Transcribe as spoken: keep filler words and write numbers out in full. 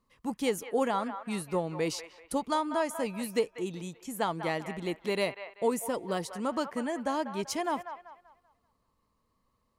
Bu kez oran yüzde on beş. Toplamdaysa yüzde elli iki zam geldi biletlere. Oysa Ulaştırma Bakanı daha geçen hafta